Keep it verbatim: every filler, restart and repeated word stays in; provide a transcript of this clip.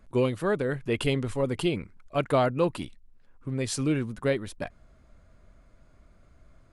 Going further, they came before the king, Utgard Loki, whom they saluted with great respect.